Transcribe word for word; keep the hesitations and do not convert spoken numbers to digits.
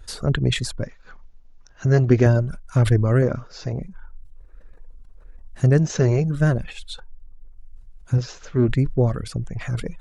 Unto me she spake, and then began Ave Maria singing, and in singing vanished, as through deep water something heavy.